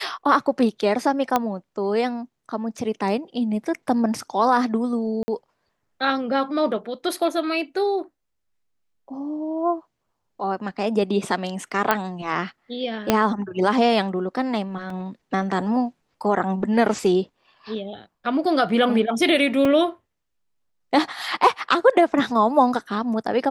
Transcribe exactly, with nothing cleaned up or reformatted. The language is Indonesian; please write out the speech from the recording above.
Oh, aku pikir suami kamu tuh yang kamu ceritain ini tuh temen sekolah dulu. Ah, enggak, aku mah udah putus kalau sama itu. Oh, oh makanya jadi sama yang sekarang ya. Ya, Iya, alhamdulillah ya yang dulu kan emang mantanmu kurang bener sih. iya. Kamu kok nggak Hmm. bilang-bilang sih dari dulu? Eh, eh, aku udah pernah ngomong ke kamu, tapi